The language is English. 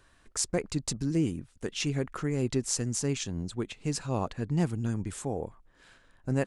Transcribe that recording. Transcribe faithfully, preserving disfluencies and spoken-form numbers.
expected to believe that she had created sensations which his heart had never known before, and that